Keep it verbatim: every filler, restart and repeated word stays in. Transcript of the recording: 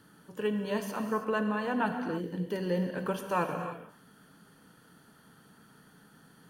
O driniaeth am broblemau anadlu yn dilyn y gwrthdaro.